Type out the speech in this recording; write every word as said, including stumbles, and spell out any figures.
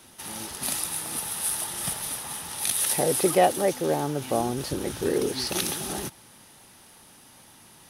It's hard to get like around the bones and the grooves sometimes.